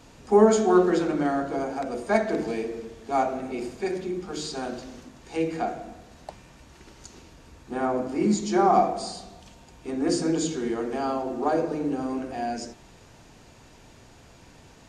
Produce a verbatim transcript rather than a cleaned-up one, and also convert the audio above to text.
Poorest workers in America have effectively gotten a fifty percent pay cut. Now, these jobs in this industry are now rightly known as